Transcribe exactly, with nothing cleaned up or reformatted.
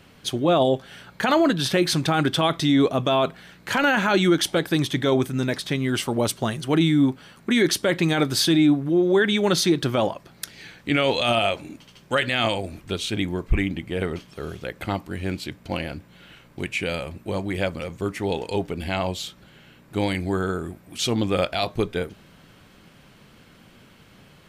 as well. Kind of wanted to take some time to talk to you about kind of how you expect things to go within the next ten years for West Plains. What are you what are you expecting out of the city? Where do you want to see it develop? You know, uh, right now, the city, we're putting together that comprehensive plan, which, uh, well, we have a virtual open house going where some of the output that